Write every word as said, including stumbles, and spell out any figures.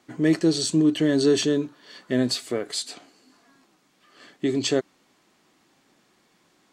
make this a smooth transition, and it's fixed. You can check